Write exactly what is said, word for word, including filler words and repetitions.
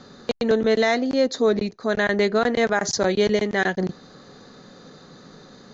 بینالمللی تولید کنندگان وسایل نقلیه